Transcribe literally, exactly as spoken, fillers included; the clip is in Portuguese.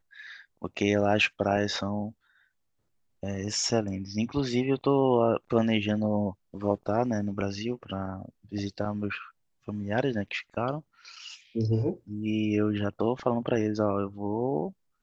porque lá as praias são é, excelentes. Inclusive, eu estou planejando voltar, né, no Brasil para visitar meus familiares, né, que ficaram. Uhum. E eu já estou falando para eles, ó, eu vou